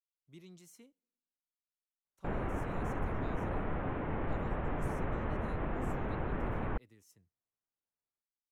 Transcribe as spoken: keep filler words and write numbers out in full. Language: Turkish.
Birincisi, ta siyasete hazıra, Allah'ın müslimine de bu suretle tefhim edilsin.